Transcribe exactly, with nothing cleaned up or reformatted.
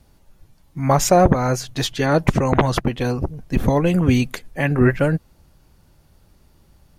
Massa was discharged from hospital the following week and returned.